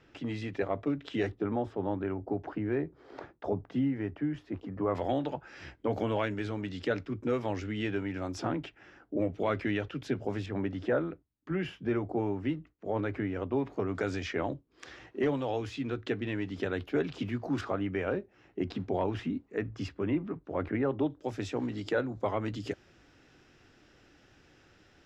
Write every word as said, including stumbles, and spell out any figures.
kinésithérapeutes qui actuellement sont dans des locaux privés, trop petits, vétustes et qu'ils doivent rendre. Donc on aura une maison médicale toute neuve en juillet deux mille vingt-cinq où on pourra accueillir toutes ces professions médicales, plus des locaux vides pour en accueillir d'autres le cas échéant. Et on aura aussi notre cabinet médical actuel qui du coup sera libéré et qui pourra aussi être disponible pour accueillir d'autres professions médicales ou paramédicales.